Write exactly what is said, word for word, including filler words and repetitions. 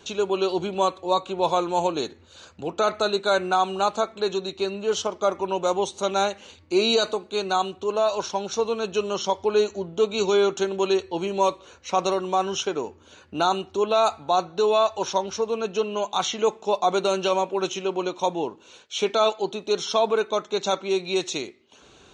ছিল বলে অভিমত ওয়াকিবহাল মহলের। ভোটার তালিকায় নাম না থাকলে যদি কেন্দ্রীয় সরকার কোনো ব্যবস্থা নেয়, এই আতঙ্কে নাম তোলা ও সংশোধনের জন্য সকলেই উদ্যোগী হয়ে ওঠেন বলে অভিমত সাধারণ মানুষেরও। নাম তোলা, বাদ দেওয়া ও সংশোধনের জন্য আশি লক্ষ আবেদন জমা পড়েছিল বলে খবর। সেটাও অতীতের সব রেকর্ডকে ছাপিয়ে গিয়েছে।